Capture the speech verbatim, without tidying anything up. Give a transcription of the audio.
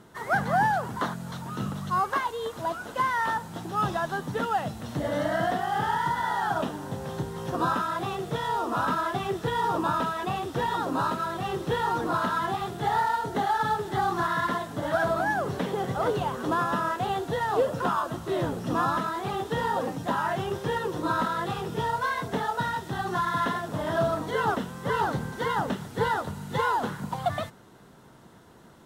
Woohoo! Alrighty, let's go. Come on, guys, let's do it. Zoom! Come on and zoom, on and zoom, on and zoom, on and zoom, on and zoom, zoom, zoom, on zoom. Oh yeah, come on and zoom. You call the zoom. Come on and zoom. Starting soon. Come on and zoom, on zoom, on zoom, on zoom. Zoom, zoom, zoom, zoom, zoom.